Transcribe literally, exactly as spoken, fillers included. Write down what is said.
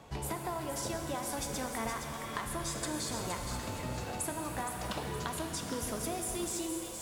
佐藤義興阿蘇市長から阿蘇市長賞やその他阿蘇地区蘇生推進